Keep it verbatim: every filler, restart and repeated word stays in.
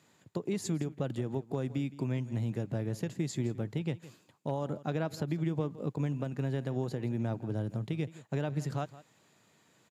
तो इस वीडियो पर जो है वो कोई भी कमेंट नहीं कर पाएगा, सिर्फ इस वीडियो पर, ठीक है। और अगर आप सभी वीडियो पर कमेंट बंद करना चाहते हैं वो सेटिंग भी मैं आपको बता देता हूँ, ठीक है। अगर आप किसी खास